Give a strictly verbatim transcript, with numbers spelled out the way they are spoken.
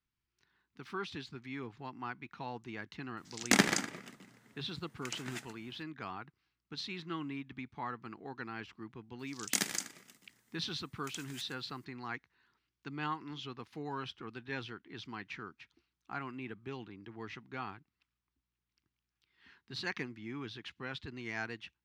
The first is the view of what might be called the itinerant believer. This is the person who believes in God, but sees no need to be part of an organized group of believers. This is the person who says something like, "The mountains or the forest or the desert is my church. I don't need a building to worship God." The second view is expressed in the adage,